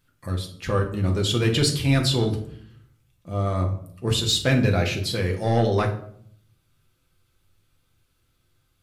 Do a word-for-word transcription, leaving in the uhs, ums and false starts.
our chart, you know, this, so they just canceled uh, or suspended, I should say, all elect